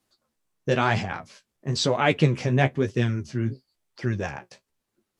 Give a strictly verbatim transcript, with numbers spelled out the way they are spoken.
that I have. And so I can connect with them through, through that.